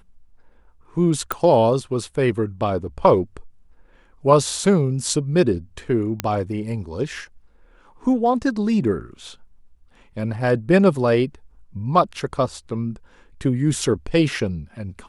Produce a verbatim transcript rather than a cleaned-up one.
whose cause was favored by the Pope, was soon submitted to by the English, who wanted leaders, and had been of late much accustomed to usurpation and